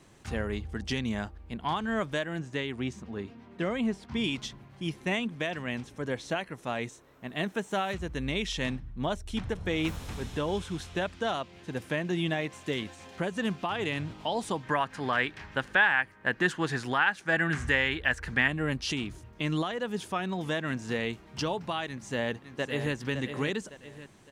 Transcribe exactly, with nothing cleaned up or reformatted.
Terry, Virginia, in honor of Veterans Day recently. During his speech, he thanked veterans for their sacrifice and emphasized that the nation must keep the faith with those who stepped up to defend the United States. President Biden also brought to light the fact that this was his last Veterans Day as Commander-in-Chief. In light of his final Veterans Day, Joe Biden said that it has been the greatest